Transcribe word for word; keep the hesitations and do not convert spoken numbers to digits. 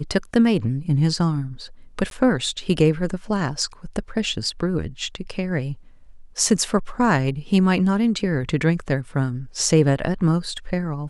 He took the maiden in his arms, but first he gave her the flask with the precious brewage to carry, since for pride he might not endure to drink therefrom, save at utmost peril.